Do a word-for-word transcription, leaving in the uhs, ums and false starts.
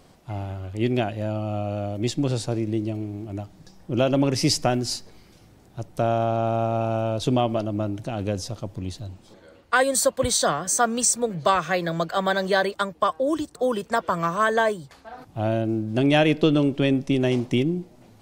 Uh, yun nga, uh, mismo sa sarili niyang anak. Wala namang resistance at uh, sumama naman kaagad sa kapulisan. Ayon sa pulisya, sa mismong bahay ng mag-ama nangyari ang paulit-ulit na pangahalay. Uh, nangyari ito noong twenty nineteen.